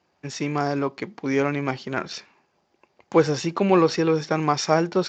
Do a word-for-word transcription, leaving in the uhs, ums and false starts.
encima de lo que pudieron imaginarse. Pues así como los cielos están más altos